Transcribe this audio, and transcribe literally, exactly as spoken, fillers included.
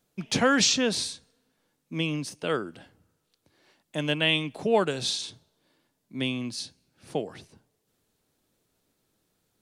Tertius means third, and the name Quartus means fourth.